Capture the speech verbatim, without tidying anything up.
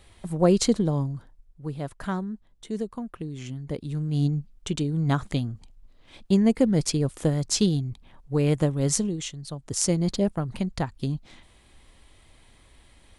I've waited long. We have come to the conclusion that you mean to do nothing. In the Committee of thirteen, where the resolutions of the Senator from Kentucky